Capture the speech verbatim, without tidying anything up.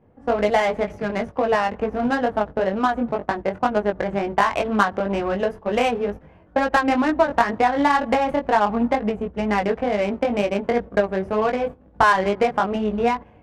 sobre la deserción escolar, que es uno de los factores más importantes cuando se presenta el matoneo en los colegios. Pero también muy importante hablar de ese trabajo interdisciplinario que deben tener entre profesores, padres de familia